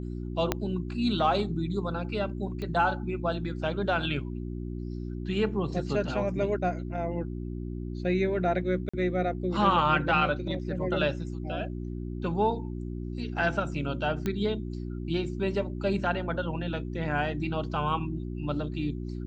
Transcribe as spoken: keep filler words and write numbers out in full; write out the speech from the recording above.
और उनकी live video बना के आपको उनके डार्क वेब वाली वेबसाइट पे डालनी होगी। तो ये प्रोसेस अच्छा, होता अच्छा, है मतलब वो, आ, वो सही है, वो डार्क वेब पे कई बार आपको हाँ हाँ डार्क वेब से टोटल एक्सेस होता है, तो वो ऐसा सीन होता है। फिर ये ये इसमें जब कई सारे मर्डर होने लगते हैं आए दिन और तमाम मतलब कि